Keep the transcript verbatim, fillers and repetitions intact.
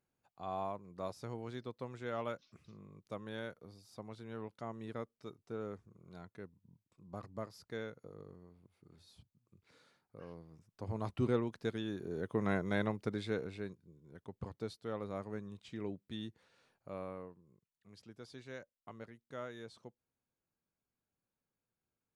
A dá se hovořit o tom, že ale tam je samozřejmě velká míra t- t- nějaké barbarské uh, toho naturelu, který jako ne, nejenom tedy, že, že jako protestuje, ale zároveň ničí, loupí. Uh, myslíte si, že Amerika je schopná